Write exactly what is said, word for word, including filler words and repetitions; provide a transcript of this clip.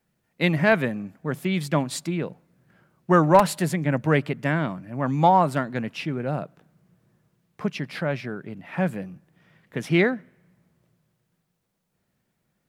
In heaven, where thieves don't steal, where rust isn't going to break it down, and where moths aren't going to chew it up. Put your treasure in heaven, because here,